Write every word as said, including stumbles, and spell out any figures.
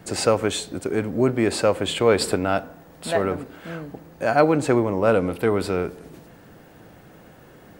It's a selfish, it would be a selfish choice to not sort of, mm. I wouldn't say we wouldn't let him. If there was a,